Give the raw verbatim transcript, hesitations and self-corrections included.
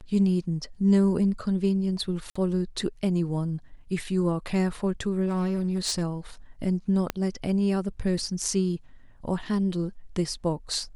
You needn't. No inconvenience will follow to anyone if you are careful to rely on yourself and not let any other person see or handle this box.